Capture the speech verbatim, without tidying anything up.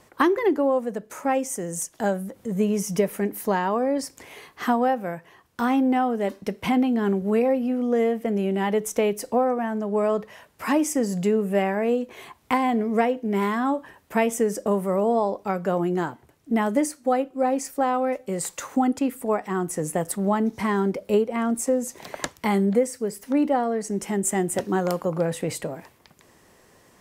I'm going to go over the prices of these different flowers. However, I know that depending on where you live in the United States or around the world, prices do vary, and right now, prices overall are going up. Now this white rice flower is twenty-four ounces. That's one pound, eight ounces. And this was three dollars and ten cents at my local grocery store.